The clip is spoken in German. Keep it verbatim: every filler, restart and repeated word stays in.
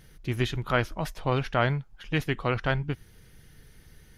die sich im Kreis Ostholstein, Schleswig-Holstein befinden.